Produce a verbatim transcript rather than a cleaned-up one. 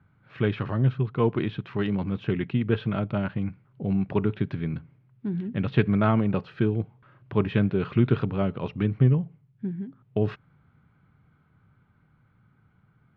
vleesvervangers wilt kopen, is het voor iemand met celiakie best een uitdaging om producten te vinden. Mm-hmm. En dat zit met name in dat veel producenten gluten gebruiken als bindmiddel. Mm-hmm. Of